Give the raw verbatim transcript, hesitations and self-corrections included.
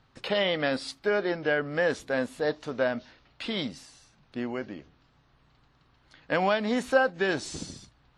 came and stood in their midst and said to them, "Peace be with you." And when he said this,